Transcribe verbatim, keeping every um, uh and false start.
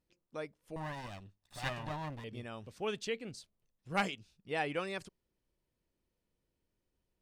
like four a.m. So, dawn, baby. You know, before the chickens. Right. Yeah, you don't even have to